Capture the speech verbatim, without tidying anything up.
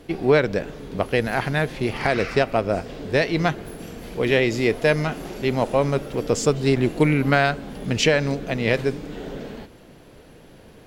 وردة بقينا احنا في حالة يقظة دائمة وجاهزية تامة لمقاومة والتصدي لكل ما من شأنه أن يهدد